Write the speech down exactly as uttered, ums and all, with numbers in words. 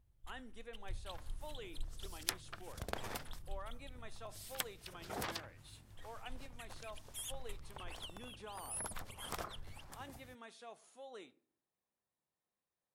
I'm giving myself fully to my new sport, or I'm giving myself fully to my new marriage, or I'm giving myself fully to my new job. I'm giving myself fully